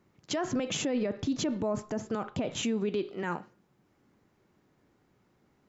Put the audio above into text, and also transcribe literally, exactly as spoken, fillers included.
Just make sure your teacher boss does not catch you with it now.